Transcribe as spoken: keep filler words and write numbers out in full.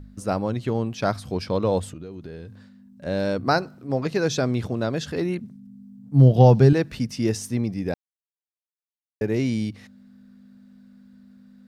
زمانی که اون شخص خوشحال و آسوده بوده. من موقعی که داشتم میخوندمش خیلی مقابل پی تی اس دی میدیدم. ای